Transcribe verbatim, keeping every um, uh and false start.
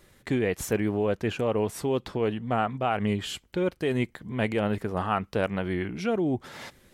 kőegyszerű volt, és arról szólt, hogy bármi is történik, megjelenik ez a Hunter nevű zsaru,